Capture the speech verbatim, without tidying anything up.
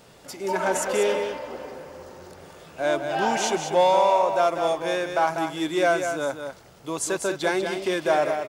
این هست که بوش با در واقع بهره‌گیری از دو سه تا جنگی که در